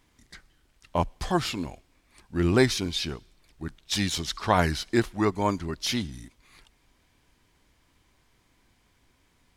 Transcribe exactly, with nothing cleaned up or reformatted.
a personal relationship with Jesus Christ if we're going to achieve